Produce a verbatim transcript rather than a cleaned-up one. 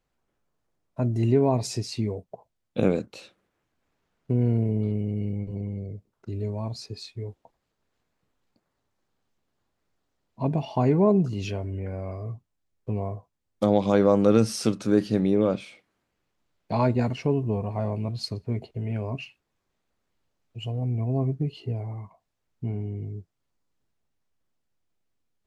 Ha, dili var, sesi yok. Evet. Hmm, dili var, sesi yok. Abi hayvan diyeceğim ya buna. Ama hayvanların sırtı ve kemiği var. Ya gerçi o da doğru. Hayvanların sırtı ve kemiği var. O zaman ne olabilir ki ya? Hmm.